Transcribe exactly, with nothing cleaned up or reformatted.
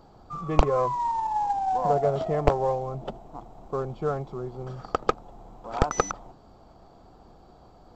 video. Whoa. I got a camera rolling huh. for insurance reasons. What happened?